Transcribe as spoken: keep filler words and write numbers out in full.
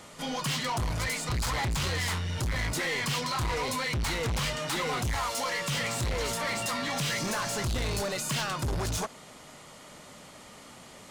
Pull through your face like crack slam. Bam, bam, no lie, don't make it. Yo, I got what it takes to face the music. Knox a king when it's time for withdrawal.